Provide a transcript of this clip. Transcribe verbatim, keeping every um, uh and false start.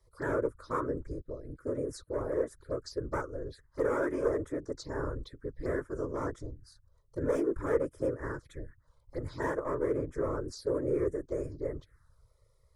A crowd of common people, including squires, cooks, and butlers, had already entered the town to prepare for the lodgings. The main party came after, and had already drawn so near that they had entered.